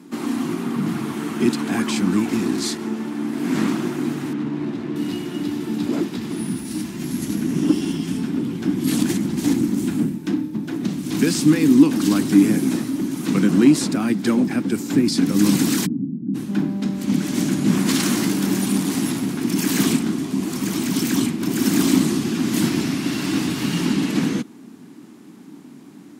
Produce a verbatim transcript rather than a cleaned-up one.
It actually is. This may look like the end, but at least I don't have to face it alone.